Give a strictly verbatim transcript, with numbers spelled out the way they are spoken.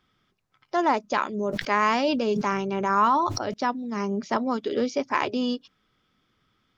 Tức là chọn một cái đề tài nào đó ở trong ngành, xong rồi tụi tôi sẽ phải đi